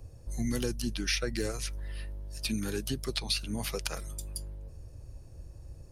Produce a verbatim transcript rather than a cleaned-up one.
ou maladie de Chagas est une maladie potentiellement fatale.